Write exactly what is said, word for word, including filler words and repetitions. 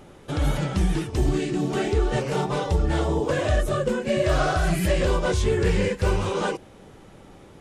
Uinue yule kama una uwezo dunia, sio mashirika.